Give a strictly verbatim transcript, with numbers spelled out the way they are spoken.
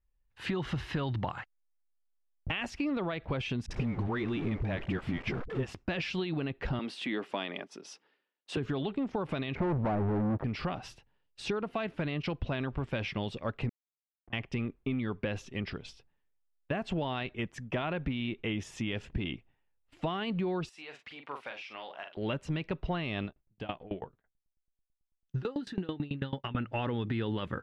feel fulfilled by. Asking the right questions can greatly impact your future, especially when it comes to your finances. So if you're looking for a financial advisor you can trust, certified financial planner professionals are acting in your best interest. That's why it's gotta be a C F P. Find your C F P professional at lets make a plan dot org. Those who know me know I'm an automobile lover.